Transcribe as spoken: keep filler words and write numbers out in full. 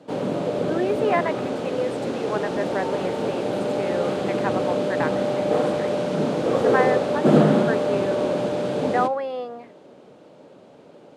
Louisiana continues to be one of the friendliest states to the chemical production industry. So my question for you, knowing